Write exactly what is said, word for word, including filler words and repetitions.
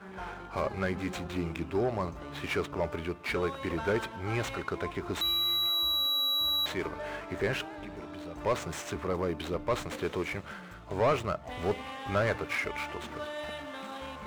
Найдите деньги дома. Сейчас к вам придет человек передать несколько таких серверов. И, конечно, кибербезопасность, цифровая безопасность, это очень важно. Вот на этот счет что сказать?